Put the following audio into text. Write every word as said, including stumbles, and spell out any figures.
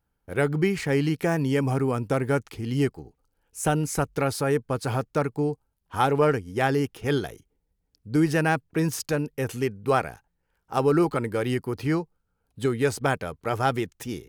Rugby शैलीका नियमहरूअन्तर्गत खेलिएको सन् सत्र सय पचहत्तरको हार्वर्ड याले खेललाई दुईजना प्रिन्सटन एथ्लिटद्वारा अवलोकन गरिएको थियो जो यसबाट प्रभावित थिए।